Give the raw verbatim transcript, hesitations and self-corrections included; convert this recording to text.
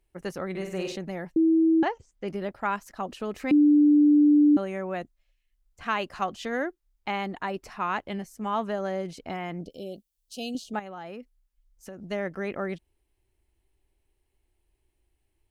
with this organization there. They did a cross-cultural training, familiar with Thai culture, and I taught in a small village, and it changed my life. So they're a great organization.